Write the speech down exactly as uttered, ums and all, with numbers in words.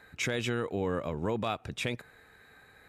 treasure or a robot pachinko.